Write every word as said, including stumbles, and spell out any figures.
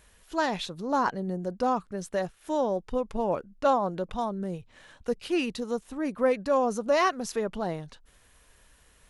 Flash of lightning in the darkness, their full purport dawned upon me. The key to the three great doors of the atmosphere plant.